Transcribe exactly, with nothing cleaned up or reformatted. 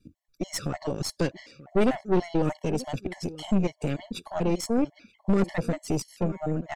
is high gloss, but we don't really like that as much because it can get damaged quite easily. My preference is for more